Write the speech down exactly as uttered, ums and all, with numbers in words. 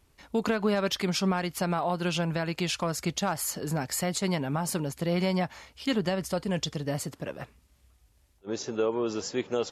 U kragujevačkim Šumaricama održan veliki školski čas, znak sećanja na masovna streljanja hiljadu devetsto četrdeset prve. Mislim da je obaveza svih nas